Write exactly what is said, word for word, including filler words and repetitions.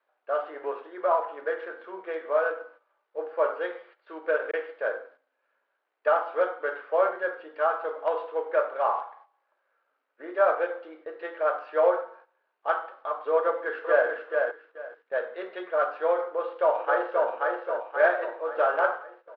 dass die Muslime auf die Menschen zugehen wollen, um von sich zu berichten. Das wird mit folgendem Zitat zum Ausdruck gebracht. Wieder wird die Integration ad absurdum gestellt. gestellt. Denn Integration muss doch heißen, heißen, wer in unser Land